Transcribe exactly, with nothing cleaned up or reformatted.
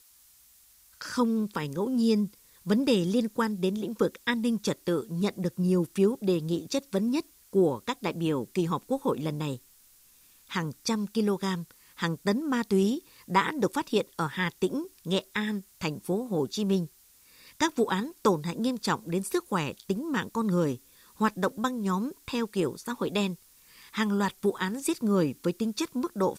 Không phải ngẫu nhiên, vấn đề liên quan đến lĩnh vực an ninh trật tự nhận được nhiều phiếu đề nghị chất vấn nhất của các đại biểu kỳ họp Quốc hội lần này. Hàng trăm kg, hàng tấn ma túy đã được phát hiện ở Hà Tĩnh, Nghệ An, thành phố Hồ Chí Minh. Các vụ án tổn hại nghiêm trọng đến sức khỏe, tính mạng con người, hoạt động băng nhóm theo kiểu xã hội đen, hàng loạt vụ án giết người với tính chất mức độ